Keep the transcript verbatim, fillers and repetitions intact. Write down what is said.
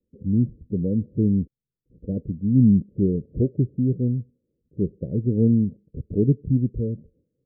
Nicht-Devancing Strategien zur Fokussierung, zur Steigerung der Produktivität